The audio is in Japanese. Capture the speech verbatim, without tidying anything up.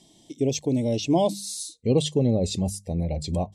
よろしくお願いします。よろしくお願いします。種ラジは